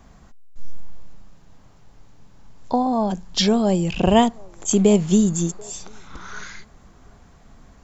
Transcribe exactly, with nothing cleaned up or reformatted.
о джой рад тебя видеть